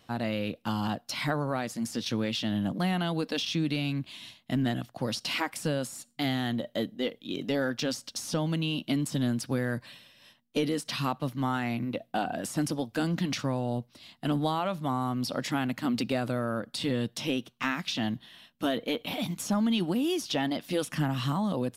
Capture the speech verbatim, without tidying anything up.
had a uh, terrorizing situation in Atlanta with a shooting, and then, of course, Texas. And uh, there, there are just so many incidents where it is top of mind, uh, sensible gun control. And a lot of moms are trying to come together to take action. But it, in so many ways, Jen, it feels kind of hollow. It's